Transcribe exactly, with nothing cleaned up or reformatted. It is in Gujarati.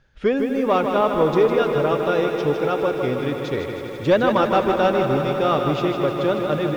ફિલ્મની વાર્તા પ્રોજેરિયા ધરાવતા એક છોકરા પર કેન્દ્રિત છે, જેના માતાપિતાની ભૂમિકા અભિષેક બચ્ચન અને